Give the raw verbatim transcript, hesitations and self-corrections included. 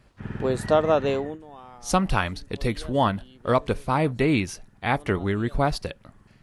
Pues tarda de uno a... Sometimes it takes one or up to five days after we request it.